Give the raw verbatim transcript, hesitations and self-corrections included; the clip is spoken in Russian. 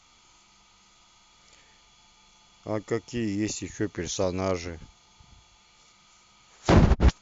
а какие есть еще персонажи